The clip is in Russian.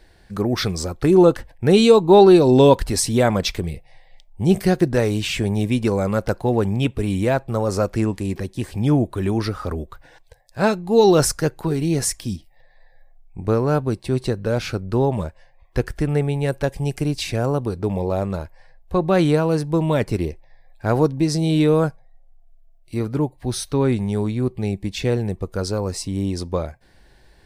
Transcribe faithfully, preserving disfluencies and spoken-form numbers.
Грушин затылок, на ее голые локти с ямочками. Никогда еще не видела она такого неприятного затылка и таких неуклюжих рук. А голос какой резкий! «Была бы тетя Даша дома, так ты на меня так не кричала бы», — думала она. «Побоялась бы матери. А вот без нее...» И вдруг пустой, неуютной и печальной показалась ей изба.